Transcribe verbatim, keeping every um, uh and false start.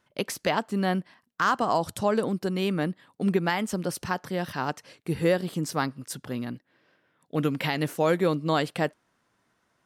Expertinnen, aber auch tolle Unternehmen, um gemeinsam das Patriarchat gehörig ins Wanken zu bringen. Und um keine Folge und Neuigkeit